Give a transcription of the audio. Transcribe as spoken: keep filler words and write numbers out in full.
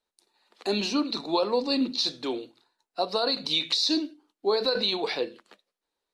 Amzun deg waluḍ i netteddu, aḍar i d-yekksen, wayeḍ ad yewḥel.